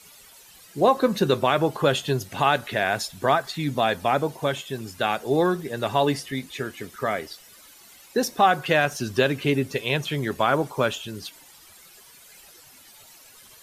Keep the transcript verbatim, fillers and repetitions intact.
Welcome to the Bible Questions podcast, brought to you by Bible Questions dot org and the Holly Street Church of Christ. This podcast is dedicated to answering your Bible questions.